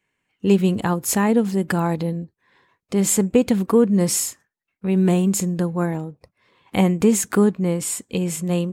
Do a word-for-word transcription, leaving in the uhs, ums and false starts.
living outside of the garden, there's a bit of goodness remains in the world, and this goodness is named